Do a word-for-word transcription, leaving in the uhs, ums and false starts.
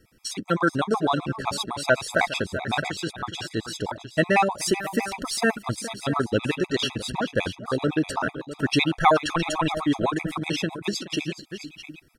Seat number number one on customer satisfaction that mattresses purchased in store. And now, save fifty percent on six hundred limited edition smart beds for limited time. For J D Power twenty twenty-three award information, visit J D.